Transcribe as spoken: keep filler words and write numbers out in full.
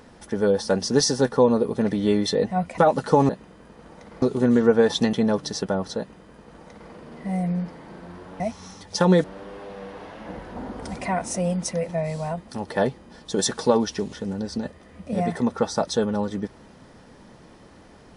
reverse then. So this is the corner that we're going to be using. Okay. About the corner that we're going to be reversing in, do you notice about it? Um, okay. Tell me. I can't see into it very well. Okay, so it's a closed junction then, isn't it? Yeah. Have you come across that terminology before?